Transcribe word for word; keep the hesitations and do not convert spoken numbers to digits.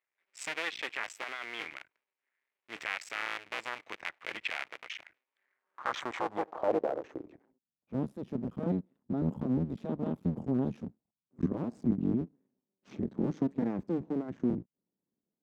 صدای شکستنم می اومد. می ترسم بازم کتککاری کرده باشن. کاش می شد یک کاری براشون کرد. راستشو بخوای من و خانم دیشب رفتیم خونه‌شون. راست میگی؟ چطور شد که رفتیم خونه‌شون؟